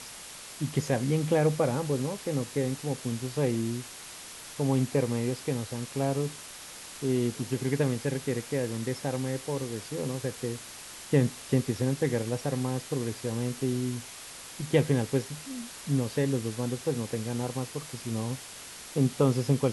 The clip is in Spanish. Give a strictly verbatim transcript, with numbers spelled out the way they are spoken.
y que sea bien claro para ambos, ¿no? Que no queden como puntos ahí como intermedios que no sean claros. Eh, pues yo creo que también se requiere que haya un desarme progresivo, ¿no? O sea, que, que, que empiecen a entregar las armas progresivamente y, y que al final, pues, no sé, los dos bandos pues no tengan armas porque si no, entonces en cualquier